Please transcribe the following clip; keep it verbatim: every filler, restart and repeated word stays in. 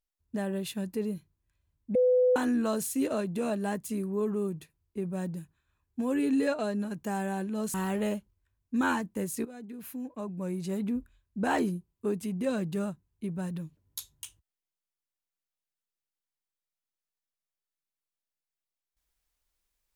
Direction three. Bí ẹ bá ń lọ sí Ọjọ́ láti Ìwó Road, Ìbàdàn, mórílé ọ̀nà tààrà lọ sí Ààrẹ máa tẹ̀síwájú fún ọgbọ̀n ìṣẹ́jú. Báyìí ó ti dé Ọjọ́, Ìbàdàn.